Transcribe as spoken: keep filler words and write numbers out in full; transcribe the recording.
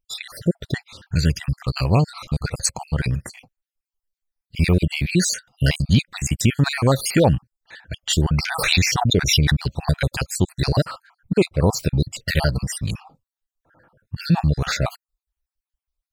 Затем продавал их на городском рынке. Его девиз «Найди позитивное во всем», отчего Джо еще больше любил помогать отцу в делах, да и просто быть рядом с ним. «Ну, малыша,